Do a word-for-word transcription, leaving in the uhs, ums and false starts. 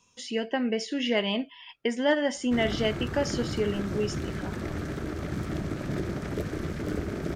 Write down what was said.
solució també suggerent és la de cinegètica sociolingüística.